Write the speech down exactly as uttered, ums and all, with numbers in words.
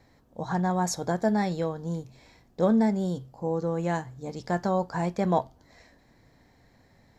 お花は育たないように、どんなに行動ややり方を変えても、